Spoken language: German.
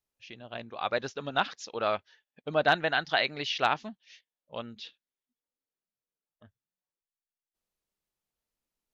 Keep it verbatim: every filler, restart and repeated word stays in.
Schiene rein, du arbeitest immer nachts oder immer dann, wenn andere eigentlich schlafen und